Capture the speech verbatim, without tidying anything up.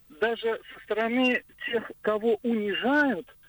даже со стороны тех, кого унижают,